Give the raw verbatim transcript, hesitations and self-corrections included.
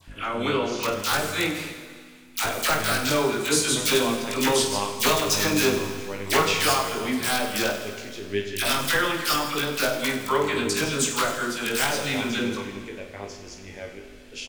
I will, but I think, I, in fact, I know that this has been the most well-attended workshop that we've had yet. And I'm fairly confident that we've broken attendance records, and it hasn't even been